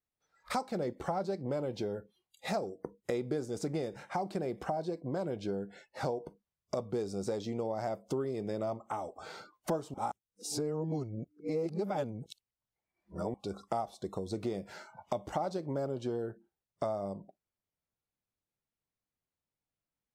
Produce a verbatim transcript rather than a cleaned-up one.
How can a project manager help a business? Again, how can a project manager help a business? As you know, I have three and then I'm out. First, ceremony, obstacles. Again, a project manager um,